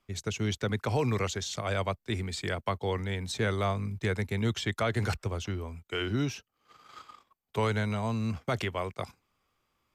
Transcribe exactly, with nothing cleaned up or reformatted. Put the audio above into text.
niistä syistä, mitkä Hondurasissa ajavat ihmisiä pakoon, niin siellä on tietenkin yksi kaiken kattava syy on köyhyys. Toinen on väkivalta.